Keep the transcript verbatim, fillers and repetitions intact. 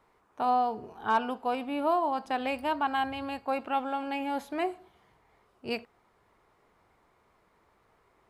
तो आलू कोई भी हो वो चलेगा, बनाने में कोई प्रॉब्लम नहीं है उसमें। ये